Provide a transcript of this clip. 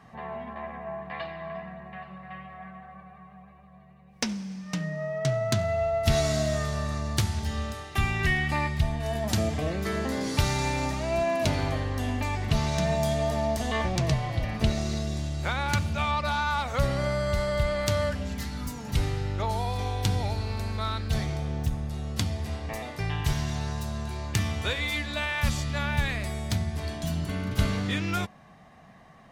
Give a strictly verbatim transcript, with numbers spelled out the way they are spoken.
Late last night in the